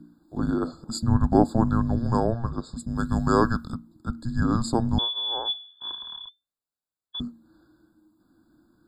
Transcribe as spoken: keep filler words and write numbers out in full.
Og ja, altså nu er det bare for at nævne nogle navne, men altså, sådan, man kan jo mærke, at, at, at de er alle sammen nu.